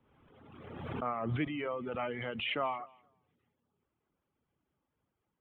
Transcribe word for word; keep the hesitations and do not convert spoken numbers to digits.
uh, video that I had shot